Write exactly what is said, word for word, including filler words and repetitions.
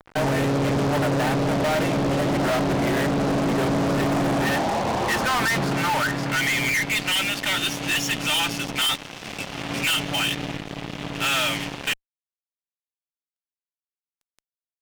highway, if you want to pass somebody, like you drop the gear, you go sixty a bit, it's going to make some noise. I mean, when you're getting on this car, this, this exhaust is not, it's not quiet. Um,